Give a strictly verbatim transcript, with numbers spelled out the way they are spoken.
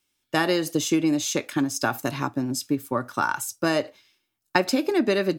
That is the shooting the shit kind of stuff that happens before class. But I've taken a bit of a